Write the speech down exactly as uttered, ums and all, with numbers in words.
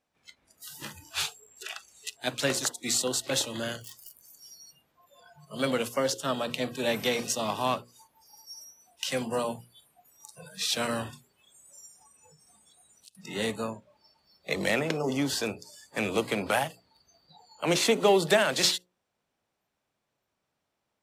That place used to be so special, man. I remember the first time I came through that gate and saw Hawk, Kimbro, Sherm, Diego. Hey, man, ain't no use in, in looking back. I mean, shit goes down. Just